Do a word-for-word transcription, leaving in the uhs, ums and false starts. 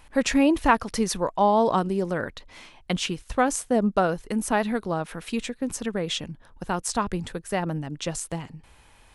Her trained faculties were all on the alert, and she thrust them both inside her glove for future consideration without stopping to examine them just then.